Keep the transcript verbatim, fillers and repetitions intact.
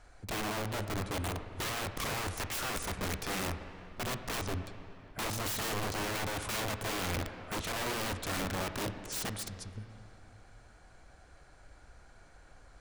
They remembered when I proved the truth of my tale, but it doesn't. As the soul is already found at the end, I can only have time to repeat the substance of it.